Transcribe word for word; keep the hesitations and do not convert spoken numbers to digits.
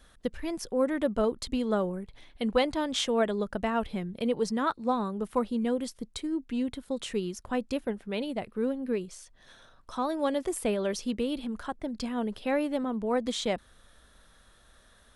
The prince ordered a boat to be lowered and went on shore to look about him, and it was not long before he noticed the two beautiful trees, quite different from any that grew in Greece. Calling one of the sailors, he bade him cut them down and carry them on board the ship.